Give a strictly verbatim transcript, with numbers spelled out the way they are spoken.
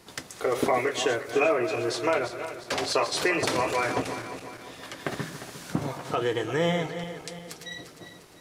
Got to find which uh, blowies on this motor. So it spins the right way. Plug it in there.